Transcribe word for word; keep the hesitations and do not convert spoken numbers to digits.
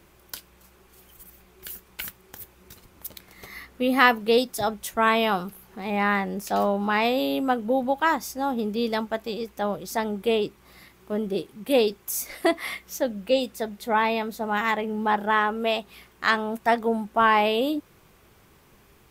We have Gates of Triumph. Ayan. So, may magbubukas, no? Hindi lang pati ito, isang gate, kundi gates. So, Gates of Triumph. So, maaaring marami ang tagumpay